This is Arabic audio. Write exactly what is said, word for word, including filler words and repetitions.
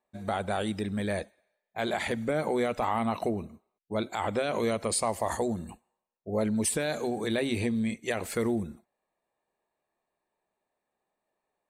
بعد عيد الميلاد. الأحباء يتعانقون، والأعداء يتصافحون، والمساء إليهم يغفرون.